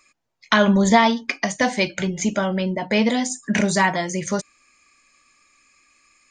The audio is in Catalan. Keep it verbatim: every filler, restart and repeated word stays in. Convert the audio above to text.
El mosaic està fet principalment de pedres rosades i fosques.